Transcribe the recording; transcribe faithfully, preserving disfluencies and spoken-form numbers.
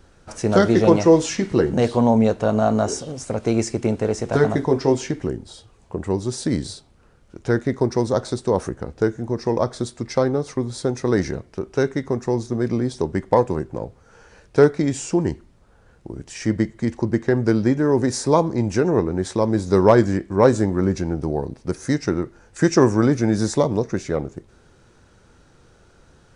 Turkey controls ship lanes. На економията, на, на стратегическите интереси. Turkey controls ship lanes, controls the seas. Turkey controls access to Africa. Turkey controls access to China through the Central Asia. T Turkey controls the Middle East, or a big part of it now. Turkey is Sunni. She be it could become the leader of Islam in general, and Islam is the ri rising religion in the world. The future, the future of religion is Islam, not Christianity.